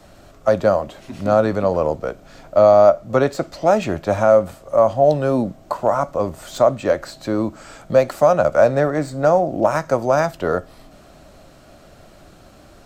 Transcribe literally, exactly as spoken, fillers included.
I don't, not even a little bit. Uh, but it's a pleasure to have a whole new crop of subjects to make fun of. And there is no lack of laughter